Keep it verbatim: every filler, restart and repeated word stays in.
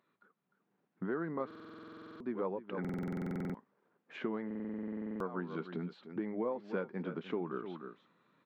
very much developed and showing of resistance being well set into the shoulders.